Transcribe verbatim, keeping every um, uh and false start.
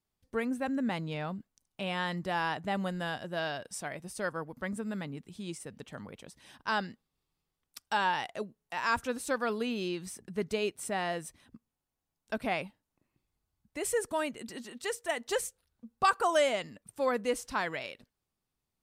brings them the menu. And uh, then when the, the, sorry, the server brings them the menu, he said the term waitress. Um, uh, after the server leaves, the date says, okay, this is going to, just, uh, just buckle in for this tirade.